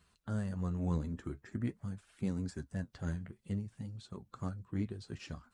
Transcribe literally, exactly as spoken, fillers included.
I am unwilling to attribute my feelings at that time to anything so concrete as a shock.